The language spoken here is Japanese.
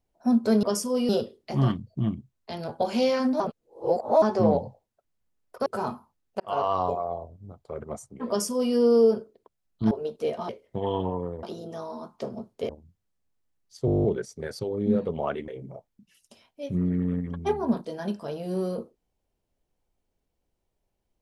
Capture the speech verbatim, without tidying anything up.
本当にそういう、えっと、うん、うん。あの、お部屋のうん。窓が、だからこああ、なんかありますう、なんね。かそういううん。のを見て、あ、うん。いいなって思って。そうですね。そういううん。宿もありね、今。え、うー建ん。物って何か言う